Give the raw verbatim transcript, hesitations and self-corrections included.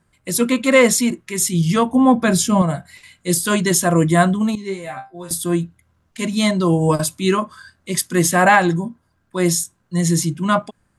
¿Eso qué quiere decir? Que si yo como persona estoy desarrollando una idea o estoy queriendo o aspiro expresar algo, pues necesito un apoyo